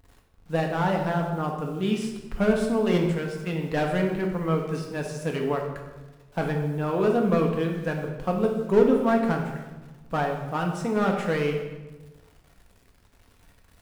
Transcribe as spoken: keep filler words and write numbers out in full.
that I have not the least personal interest in endeavouring to promote this necessary work, having no other motive than the public good of my country, by advancing our trade